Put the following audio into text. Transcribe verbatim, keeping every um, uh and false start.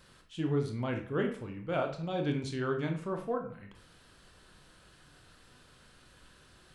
She was mighty grateful, you bet, and I didn't see her again for a fortnight.